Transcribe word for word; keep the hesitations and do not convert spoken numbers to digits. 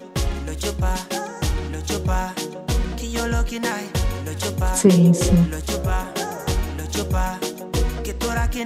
lo chupa, lo chupa, que yo lo que hay, lo chupa, sí, sí. Lo chupa, lo chupa, que tú ahora que